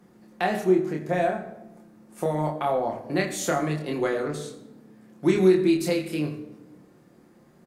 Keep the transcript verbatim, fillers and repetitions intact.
As we prepare for our next summit in Wales, we will be taking